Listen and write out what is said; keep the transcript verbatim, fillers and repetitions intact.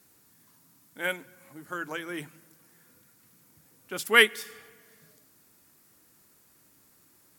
And we've heard lately, just wait.